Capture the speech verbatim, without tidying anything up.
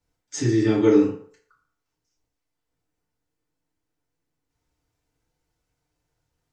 Sí, sí, sí, me acuerdo.